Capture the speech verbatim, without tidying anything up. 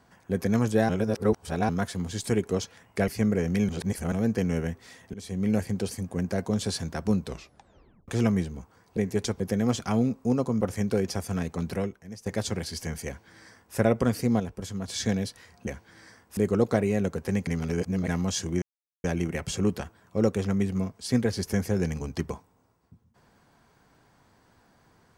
Le tenemos ya a Loretta Brooks a la máximos históricos que al diciembre de mil novecientos noventa y nueve en los seis mil novecientos cincuenta con sesenta puntos. Que es lo mismo, veintiocho le tenemos a un uno por ciento de dicha zona de control, en este caso resistencia. Cerrar por encima en las próximas sesiones le colocaría en lo que técnicamente denominamos subida libre absoluta, o lo que es lo mismo, sin resistencias de ningún tipo.